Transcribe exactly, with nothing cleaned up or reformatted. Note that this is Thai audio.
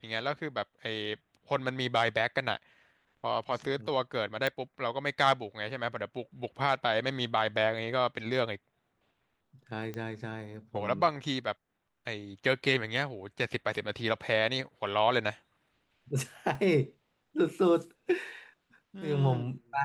อย่างเงี้ยแล้วคือแบบไอ้คนมันมีบายแบ็กกันอะพอพอซื้อตัวเกิดมาได้ปุ๊บเราก็ไม่กล้าบุกไงใช่ไหมพอเดี๋ยวบุกบุกพลาดไปไม่มีบายแบ็กอย่างนี้ก็เป็นเรื่องอีกใช่ใช่ใช่ผมโหแล้วบางทีแบบไอ้เจอเกมอย่างเงี้ยโหเจ็ดสิบแปดสิบนาทีเราแพ้นี่หัวร้อนเลยนะใช่สุดอืๆอย่างผมม